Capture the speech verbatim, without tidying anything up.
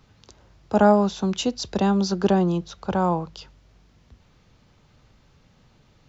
паровоз умчится прямо за границу караоке